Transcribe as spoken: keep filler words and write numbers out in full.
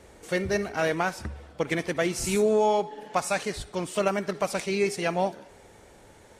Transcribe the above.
Ofenden además porque en este país sí hubo pasajes con solamente el pasaje ida y se llamó